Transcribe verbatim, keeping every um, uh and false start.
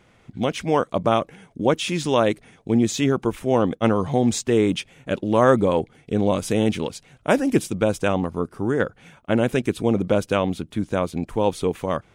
much more about what she's like when you see her perform on her home stage at Largo in Los Angeles. I think it's the best album of her career, and I think it's one of the best albums of two thousand twelve so far.